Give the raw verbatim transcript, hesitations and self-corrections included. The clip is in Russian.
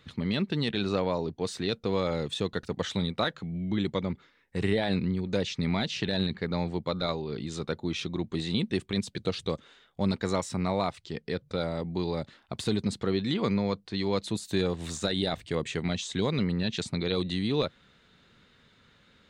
момента не реализовал, и после этого все как-то пошло не так. Были потом реально неудачные матчи, реально, когда он выпадал из атакующей группы «Зенита», и, в принципе, то, что он оказался на лавке, это было абсолютно справедливо, но вот его отсутствие в заявке вообще в матче с Лионом меня, честно говоря, удивило.